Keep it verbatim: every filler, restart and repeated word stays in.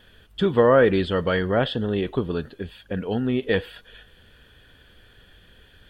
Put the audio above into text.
Two varieties are birationally equivalent if and only if